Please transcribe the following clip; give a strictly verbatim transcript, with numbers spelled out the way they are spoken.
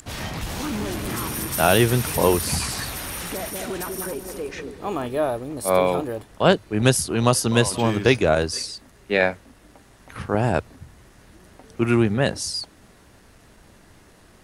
Not even close. Oh my god, we missed oh. two hundred. What? We missed. We must have missed oh, one of the big guys. Yeah. Crap. Who did we miss?